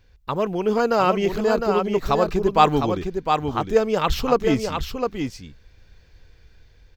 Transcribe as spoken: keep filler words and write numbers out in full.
আমার মনে হয় না আমি এখানে আর কোনোদিনও খাবার খেতে পারবো বলে। হাতে আমি আরশোলা পেয়েছি।